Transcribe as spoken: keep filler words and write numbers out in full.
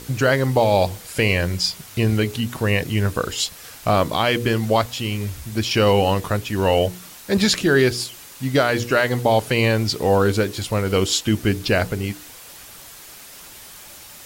Dragon Ball fans in the Geek Rant universe. Um, I've been watching the show on Crunchyroll and just curious, you guys Dragon Ball fans, or is that just one of those stupid Japanese